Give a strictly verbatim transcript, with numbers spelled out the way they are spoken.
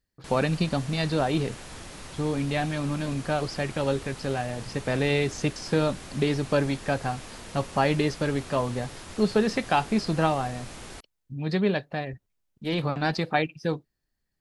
Foreign की कंपनियां जो आई है, जो इंडिया में उन्होंने उनका उस साइड का वर्क कल्चर लाया है, जैसे पहले सिक्स डेज पर वीक का था, अब फाइव डेज पर वीक का हो गया, तो उस वजह से काफ़ी सुधार आया है। मुझे भी लगता है यही होना चाहिए, फाइव डेज से।